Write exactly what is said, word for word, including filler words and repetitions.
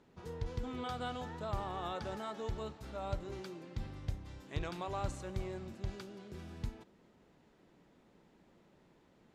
Nada notada, nada obacada, e não malaça niente.